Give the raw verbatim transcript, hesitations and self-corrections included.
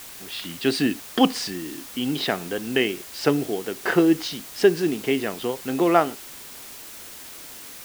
东西，就是不只影响人类生活的科技，甚至你可以讲说，能够让